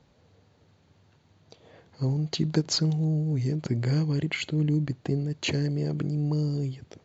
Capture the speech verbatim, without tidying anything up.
он тебя целует говорит что любит и ночами обнимает